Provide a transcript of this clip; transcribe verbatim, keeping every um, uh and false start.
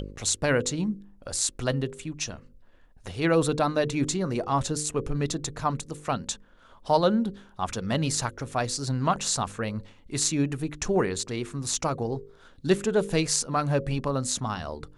prosperity, a splendid future. The heroes had done their duty and the artists were permitted to come to the front. Holland, after many sacrifices and much suffering, issued victoriously from the struggle, lifted her face among her people and smiled.